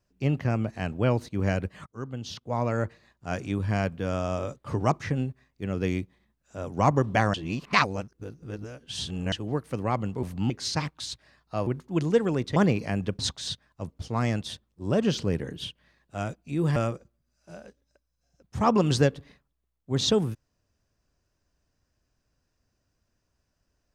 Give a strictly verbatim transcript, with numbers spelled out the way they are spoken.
income and wealth. You had urban squalor. Uh, you had uh, corruption. You know, the uh, robber barons who worked for the Robin Hood Sachs uh, would, would literally take money and desks of pliant legislators. Uh, you have uh, problems that were so